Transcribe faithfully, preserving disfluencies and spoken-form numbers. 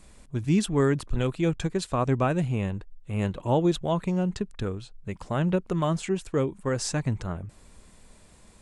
With these words, Pinocchio took his father by the hand, and, always walking on tiptoes, they climbed up the monster's throat for a second time.